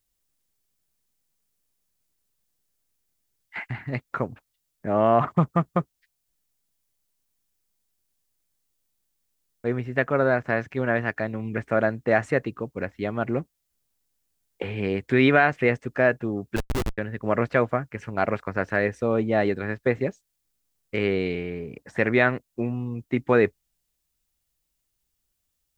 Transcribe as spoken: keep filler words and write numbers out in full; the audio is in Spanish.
¿Cómo? No. Oye, me hiciste acordar, sabes que una vez acá en un restaurante asiático, por así llamarlo, eh, tú ibas, pedías tu, ca- tu plato, yo no sé, como arroz chaufa, que es un arroz con salsa de soya y otras especias, eh, servían un tipo de